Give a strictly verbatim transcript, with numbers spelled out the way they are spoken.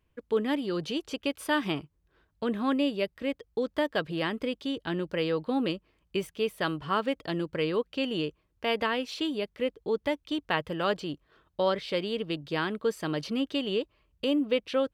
पुनर्योजी चिकित्सा हैं। उन्होंने यकृत ऊतक अभियांत्रिकी अनुप्रयोगों में इसके संभावित अनुप्रयोग के लिए पैदाइशी यकृत ऊतक की पैथोलॉजी और शरीर विज्ञान को समझने के लिए इन विट्रो